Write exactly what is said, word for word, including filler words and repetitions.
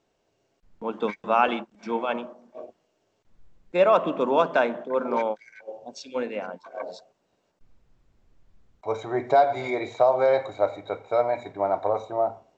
molto validi, giovani, però tutto ruota intorno a Simone De Angelis. Possibilità di risolvere questa situazione settimana prossima?